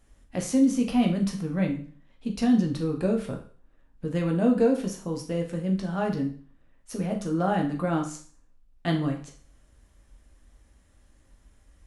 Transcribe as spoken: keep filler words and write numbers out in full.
As soon as he came into the ring, he turned into a gopher, but there were no gopher's holes there for him to hide in, so he had to lie in the grass and wait.